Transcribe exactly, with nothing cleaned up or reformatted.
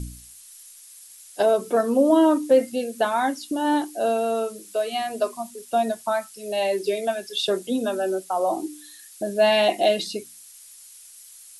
Ë, për mua pesë vjet e të ardhshme ë do jenë do konsistojnë në faktin e zgjerimeve të shërbimeve në sallon dhe e shik-